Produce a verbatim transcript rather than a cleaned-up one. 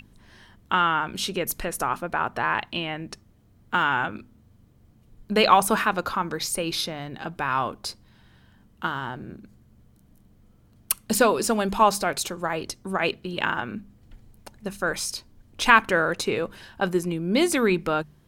Um, she gets pissed off about that. And um, they also have a conversation about, um, so, so when Paul starts to write, write the, um, the first chapter or two of this new Misery book,